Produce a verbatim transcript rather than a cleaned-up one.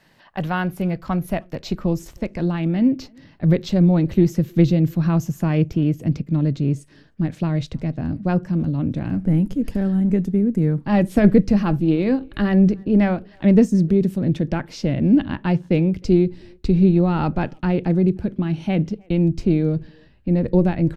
advancing a concept that she calls thick alignment, a richer, more inclusive vision for how societies and technologies might flourish together. Welcome, Alondra. Thank you, Caroline. Good to be with you. Uh, it's so good to have you. And, you know, I mean, this is a beautiful introduction, I, I think, to, to who you are, but I, I really put my head into, you know, all that incredible